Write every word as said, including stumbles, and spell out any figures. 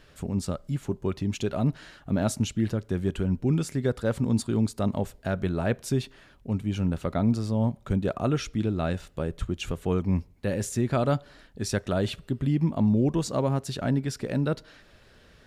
Für unser eFootball-Team steht an. Am ersten Spieltag der virtuellen Bundesliga treffen unsere Jungs dann auf R B Leipzig. Und wie schon in der vergangenen Saison könnt ihr alle Spiele live bei Twitch verfolgen. Der S C-Kader ist ja gleich geblieben, am Modus aber hat sich einiges geändert.